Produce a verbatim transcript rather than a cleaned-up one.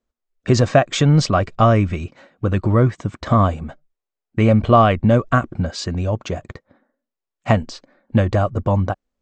His affections, like ivy, were the growth of time. They implied no aptness in the object. Hence, no doubt the bond that